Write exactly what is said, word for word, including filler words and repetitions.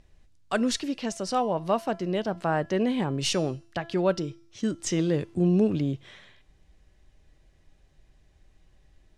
Og nu skal vi kaste os over, hvorfor det netop var denne her mission, der gjorde det hidtil umulige.